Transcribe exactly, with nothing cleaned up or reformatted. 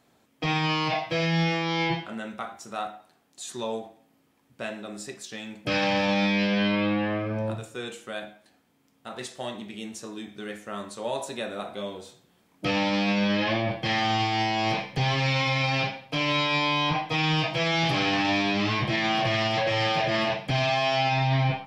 and then back to that slow bend on the sixth string at the third fret. At this point you begin to loop the riff round, so all together that goes.